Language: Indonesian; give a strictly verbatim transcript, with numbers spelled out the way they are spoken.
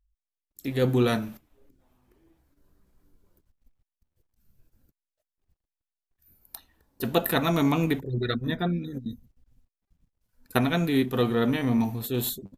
Tiga bulan. Cepat karena memang di programnya kan ini. Karena kan di programnya memang khusus